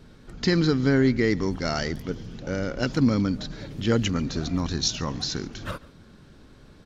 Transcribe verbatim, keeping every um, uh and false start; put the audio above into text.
Tim's a very gable guy, but uh, at the moment, judgment is not his strong suit.